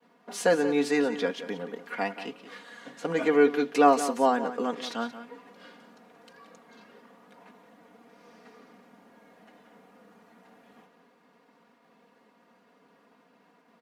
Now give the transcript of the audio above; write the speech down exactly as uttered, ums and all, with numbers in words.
I'd say the New Zealand judge had been a bit cranky. Somebody give her a good glass of wine at lunchtime.